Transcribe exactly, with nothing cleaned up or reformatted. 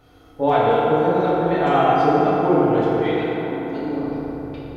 Olha, eu vou fazer a primeira a segunda curva mais feita. Vamos lá.